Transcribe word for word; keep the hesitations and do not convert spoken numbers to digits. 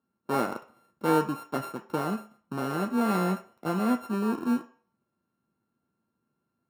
Well, there will be special guests, Mayor of Live, M R T,